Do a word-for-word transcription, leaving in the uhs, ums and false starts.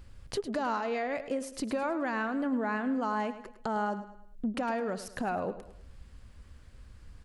To gyre is to go round and round like a gyroscope.